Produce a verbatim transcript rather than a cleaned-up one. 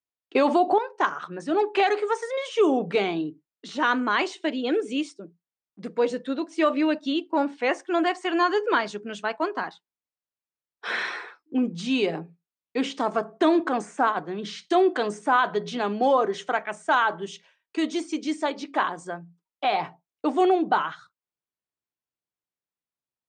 Eu vou contar, mas eu não quero que vocês me julguem. Jamais faríamos isto. Depois de tudo o que se ouviu aqui, confesso que não deve ser nada demais o que nos vai contar. Um dia, eu estava tão cansada, mas tão cansada de namoros fracassados, que eu decidi sair de casa. É, eu vou num bar.